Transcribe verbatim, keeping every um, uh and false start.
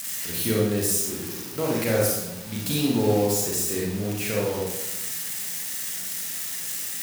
regiones, no, dedicadas vikingos, este, mucho